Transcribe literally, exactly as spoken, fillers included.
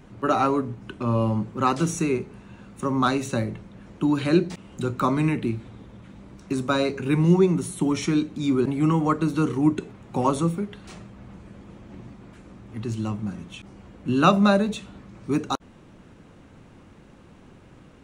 But I would um, rather say from my side, to help the community is by removing the social evil. And you know what is the root cause of it? It is love marriage. Love marriage with